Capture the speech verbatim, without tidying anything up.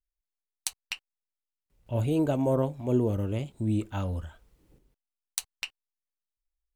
Ohinga moro moluorore wi aora